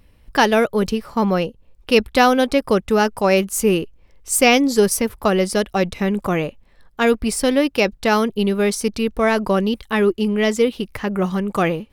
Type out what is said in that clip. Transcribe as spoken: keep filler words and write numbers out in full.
কালৰ অধিক সময় কেইপটাউনতে কটোৱা কয়েৎজেই ছেণ্ট জোছেফ কলেজত অধ্যয়ন কৰে আৰু পিছলৈ কেইপটাউন ইউনিভাৰ্চিটিৰ পৰা গণিত আৰু ইংৰাজীৰ শিক্ষা গ্ৰহণ কৰে।